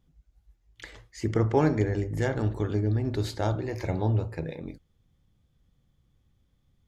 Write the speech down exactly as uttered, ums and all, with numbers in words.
Si propone di realizzare un collegamento stabile tra mondo accademico